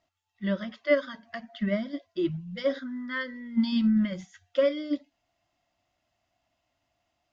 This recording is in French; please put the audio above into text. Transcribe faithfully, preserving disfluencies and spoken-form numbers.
Le recteur actuel est Bernanemeskel